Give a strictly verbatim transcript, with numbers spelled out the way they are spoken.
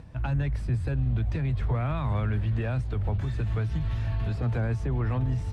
Annexe et scènes de territoire, le vidéaste propose cette fois-ci de s'intéresser aux gens d'ici.